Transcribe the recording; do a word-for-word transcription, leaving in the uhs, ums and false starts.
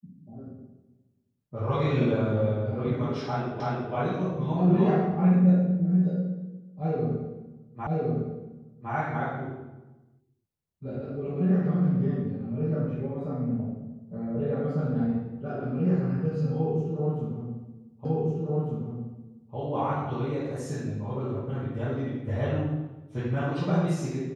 الراجل آه، الراجل ملوش حل. وبعدين هو ما هو اه ما ليه هو يا عم؟ عارف انت عارف انت ايوه مع- ايوه. معاك معاك قول. لا لا، ولما رجع كمان كان جامد يعني. لما رجع مش اللي هو مثلا آه رجع مثلا يعني، لا لما رجع كان هداف زي ما هو اسطوره برضه زي ما هو. هو اسطوره برضه زي ما هو. هو عنده، هي تحس ان الموهبه اللي ربنا مديها له دي مديها له في دماغه، شبه ميسي كده.